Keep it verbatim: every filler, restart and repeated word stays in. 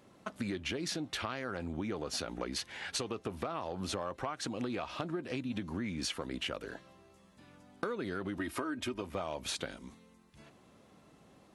the adjacent tire and wheel assemblies so that the valves are approximately one hundred eighty degrees from each other. Earlier, we referred to the valve stem.